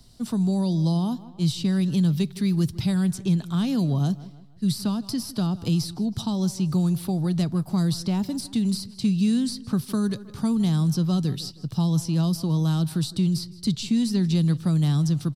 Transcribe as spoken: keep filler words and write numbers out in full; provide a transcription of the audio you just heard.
for Moral Law is sharing in a victory with parents in Iowa who sought to stop a school policy going forward that requires staff and students to use preferred pronouns of others. The policy also allowed for students to choose their gender pronouns and for